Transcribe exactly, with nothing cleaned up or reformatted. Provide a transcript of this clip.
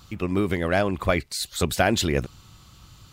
people moving around quite substantially at the